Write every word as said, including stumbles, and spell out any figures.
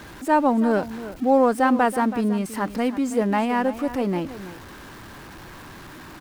जाबावनो बर' जाम्बा जाम्बिनि सात्राय बिजिरनाय आरो फोथायनाय.